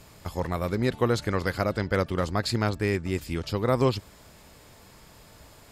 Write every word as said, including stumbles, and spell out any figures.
La jornada de miércoles que nos dejará temperaturas máximas de dieciocho grados.